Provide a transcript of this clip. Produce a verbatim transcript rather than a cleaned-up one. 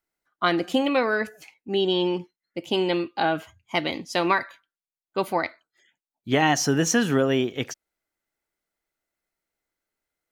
on the kingdom of earth, meaning the kingdom of heaven. So Mark, go for it. Yeah, so this is really exciting.